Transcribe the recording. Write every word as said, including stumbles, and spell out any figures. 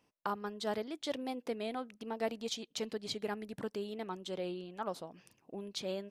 a mangiare leggermente meno di magari dieci centodieci grammi di proteine, mangerei, non lo so, un cento